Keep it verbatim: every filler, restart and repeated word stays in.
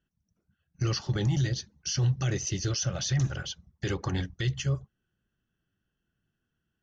Los juveniles son parecidos a las hembras, pero con el pecho